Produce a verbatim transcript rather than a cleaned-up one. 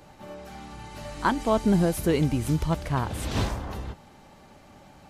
Antworten hörst du in diesem Podcast.